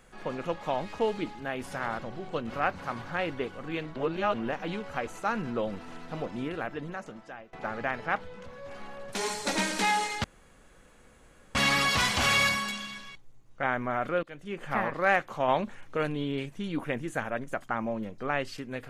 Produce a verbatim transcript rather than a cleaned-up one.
ผลกระทบของโควิดในสหรัฐของผู้คนรัฐทำให้เด็กเรียนน้อยลงและอายุขัยสั้นลงทั้งหมดนี้หลายประเด็นที่น่าสนใจตามไปได้นะครับการมาเริ่มกันที่ข่าวแรกของกรณีที่ยูเครนที่สหรัฐจับตามองอย่างใกล้ชิดนะครับ